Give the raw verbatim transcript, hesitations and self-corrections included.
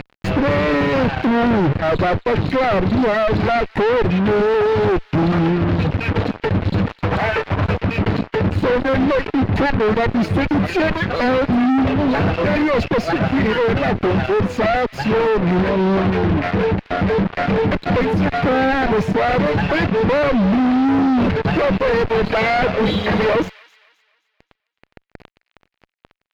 Tava passarinhada corneto sono come la distribuzione e io sto seguire la conversazione penso come sarebbe bello sapere la mia